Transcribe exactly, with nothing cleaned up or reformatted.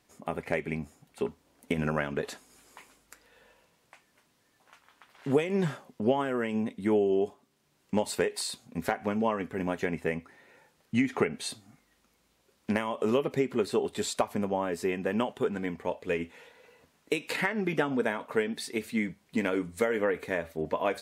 other cabling sort of in and around it. When wiring your MOSFETs, in fact when wiring pretty much anything, use crimps. Now a lot of people are sort of just stuffing the wires in, they're not putting them in properly. It can be done without crimps if you, you know, very very careful, but I've